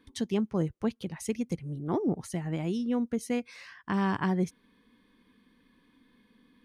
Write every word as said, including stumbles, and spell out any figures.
mucho tiempo después que la serie terminó. O sea, de ahí yo empecé a, a decir